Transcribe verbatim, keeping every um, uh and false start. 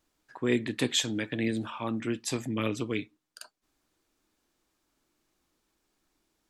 Quake detection mechanism hundreds of miles away.